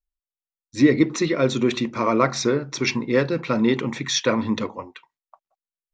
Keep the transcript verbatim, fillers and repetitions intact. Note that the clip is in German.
Sie ergibt sich also durch die Parallaxe zwischen Erde, Planet und Fixstern-Hintergrund.